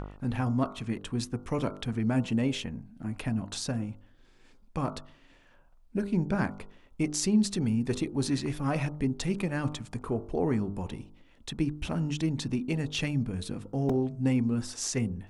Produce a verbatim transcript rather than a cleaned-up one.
and how much of it was the product of imagination, I cannot say. But, looking back, it seems to me that it was as if I had been taken out of the corporeal body to be plunged into the inner chambers of all nameless sin.